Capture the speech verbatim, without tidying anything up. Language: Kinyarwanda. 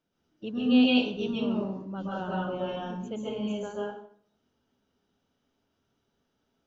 imwe iri mu magambo yanditse neza